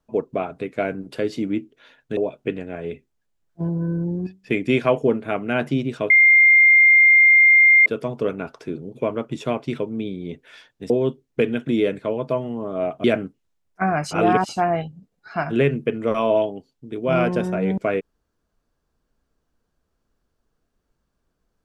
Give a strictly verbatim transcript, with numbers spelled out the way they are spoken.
บทบาทในการใช้ชีวิตในว่าเป็นยังไงอืมสิ่งที่เขาควรทำหน้าที่ที่เขาจะต้องตระหนักถึงความรับผิดชอบที่เขามีเขาเป็นนักเรียนเขาก็ต้องเอ่อเรียนอ่าใช่อ่านเล่นใช่ค่ะเล่นเป็นรองหรืออืว่าจะใส่ไฟม